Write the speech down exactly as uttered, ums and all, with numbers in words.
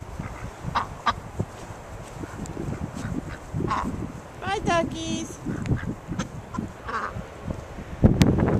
Bye, duckies.